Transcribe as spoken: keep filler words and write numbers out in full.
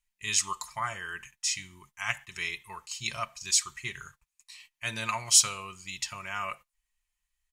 is required to activate or key up this repeater. And then also the tone out